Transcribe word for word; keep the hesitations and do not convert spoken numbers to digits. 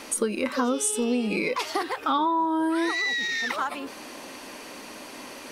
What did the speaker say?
Sweet, how sweet. Oh.